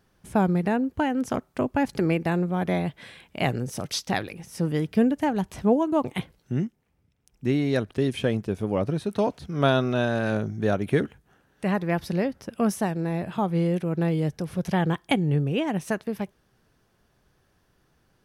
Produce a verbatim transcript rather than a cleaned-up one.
förmiddagen på en sort och på eftermiddagen var det en sorts tävling. Så vi kunde tävla två gånger. Mm. Det hjälpte i och för sig inte för vårt resultat, men eh, vi hade kul. Det hade vi absolut. Och sen eh, har vi ju då nöjet att få träna ännu mer så att vi faktiskt